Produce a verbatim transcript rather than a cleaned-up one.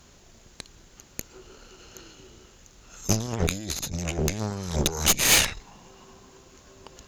нильгиз нелюбимая дочь.